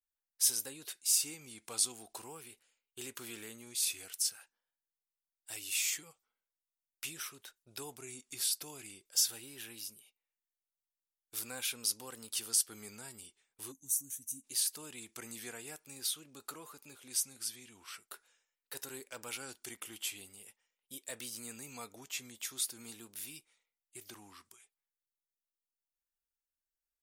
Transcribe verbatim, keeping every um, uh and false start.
создают семьи по зову крови или по велению сердца. А еще пишут добрые истории о своей жизни. В нашем сборнике воспоминаний вы услышите истории про невероятные судьбы крохотных лесных зверюшек, которые обожают приключения и объединены могучими чувствами любви и дружбы.